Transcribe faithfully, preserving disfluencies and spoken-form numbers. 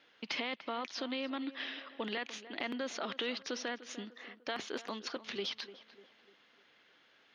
wahrzunehmen und letzten Endes auch durchzusetzen, das ist unsere Pflicht.